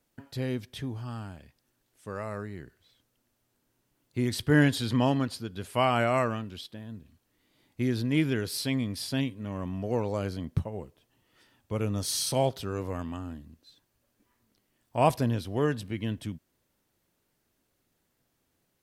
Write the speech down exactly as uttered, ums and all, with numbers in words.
octave too high for our ears. He experiences moments that defy our understanding. He is neither a singing saint nor a moralizing poet, but an assaulter of our minds. Often his words begin to